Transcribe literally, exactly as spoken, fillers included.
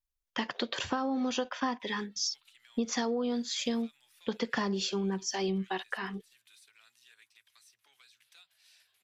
Tak to trwało może kwadrans. Nie całując się, dotykali się nawzajem wargami.